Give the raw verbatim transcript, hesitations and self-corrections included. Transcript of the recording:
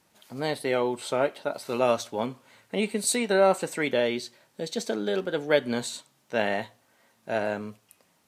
And there's the old site, that's the last one. And you can see that after three days there's just a little bit of redness there. Um,